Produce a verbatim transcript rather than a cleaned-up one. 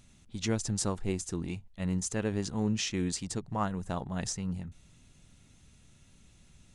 He dressed himself hastily, and instead of his own shoes he took mine without my seeing him.